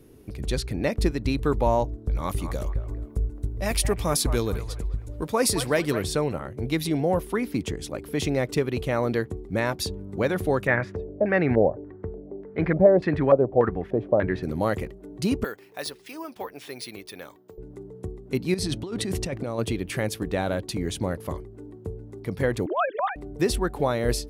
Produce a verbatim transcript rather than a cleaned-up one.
You can just connect to the deeper ball, and off you go. Extra possibilities replaces regular sonar and gives you more free features like fishing activity calendar, maps, weather forecasts, and many more. In comparison to other portable fish finders in the market, Deeper has a few important things you need to know. It uses Bluetooth technology to transfer data to your smartphone. Compared to Wi-Fi, this requires